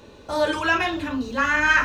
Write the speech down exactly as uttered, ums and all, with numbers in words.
เออรู้แล้วแม่มึงทำงี้ล่ะ